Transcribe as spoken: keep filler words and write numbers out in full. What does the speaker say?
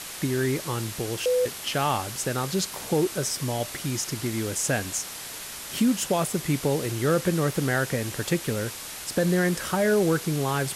theory on bullshit jobs, and I'll just quote a small piece to give you a sense. Huge swaths of people in Europe and North America in particular spend their entire working lives